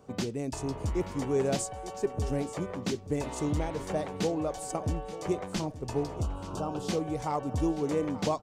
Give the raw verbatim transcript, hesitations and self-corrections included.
to get into. If you with us, sip a drink, you can get bent to. Matter of fact, roll up something, get comfortable. I'ma show you how we do it in Buck